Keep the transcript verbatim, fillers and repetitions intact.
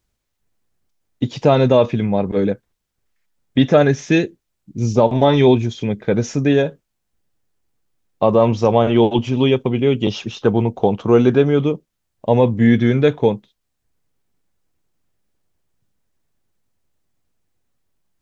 İki tane daha film var böyle. Bir tanesi Zaman Yolcusunun Karısı diye. Adam zaman yolculuğu yapabiliyor. Geçmişte bunu kontrol edemiyordu. Ama büyüdüğünde kont